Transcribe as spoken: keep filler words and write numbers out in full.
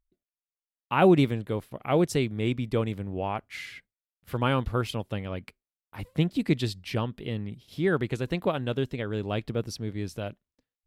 I would even go for, I would say maybe don't even watch, for my own personal thing, like, I think you could just jump in here, because I think what another thing I really liked about this movie is that